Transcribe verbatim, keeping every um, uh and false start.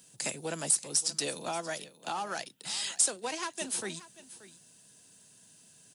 Okay, what am I supposed to do? All right, all right. So what happened for you?